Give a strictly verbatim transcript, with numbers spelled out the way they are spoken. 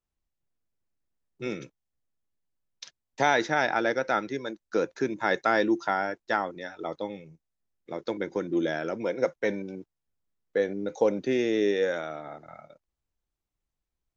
อืมใช่ใช่อะไรก็ตามที่มันเกิดขึ้นภายใต้ลูกค้าเจ้าเนี้ยเราต้องเราต้องเป็นคนดูแลแล้วเหมือนกับเป็นเป็นคนที่เอ่อ